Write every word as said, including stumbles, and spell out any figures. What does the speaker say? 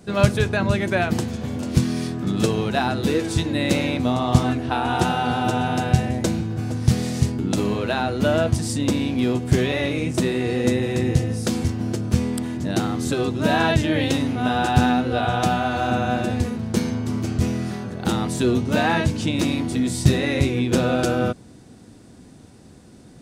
Emotion with them, look at them. Lord, I lift your name on high. Lord, I love to sing your praises. I'm so glad you're in my life. I'm so glad you came to save us.